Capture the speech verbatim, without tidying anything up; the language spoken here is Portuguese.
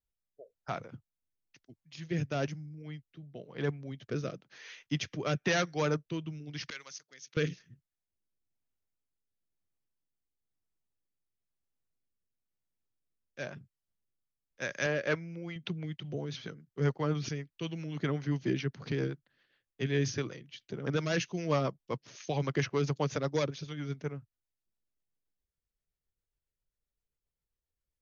Cara, tipo, de verdade, muito bom. Ele é muito pesado. E, tipo, até agora todo mundo espera uma sequência pra ele. É. É, é, é muito, muito bom esse filme. Eu recomendo, assim, todo mundo que não viu, veja, porque ele é excelente, entendeu? Ainda mais com a, a forma que as coisas estão acontecendo agora nos Estados Unidos, entendeu?